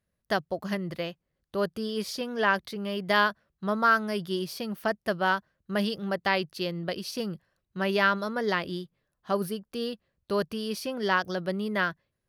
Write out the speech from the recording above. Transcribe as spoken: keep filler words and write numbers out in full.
ꯇ ꯄꯣꯛꯍꯟꯗ꯭ꯔꯦ, ꯇꯣꯇꯤ ꯏꯁꯤꯡ ꯂꯥꯛꯇ꯭ꯔꯤꯉꯩꯗ ꯃꯃꯥꯡꯉꯩꯒꯤ ꯏꯁꯤꯡ ꯐꯠꯇꯕ ꯃꯍꯤꯛ ꯃꯇꯥꯏ ꯆꯦꯟꯕ ꯏꯁꯤꯡ ꯃꯌꯥꯝ ꯑꯃ ꯂꯥꯛꯏ, ꯍꯧꯖꯤꯛꯇꯤ ꯇꯣꯇꯤ ꯏꯁꯤꯡ ꯂꯥꯛꯂꯕꯅꯤꯅ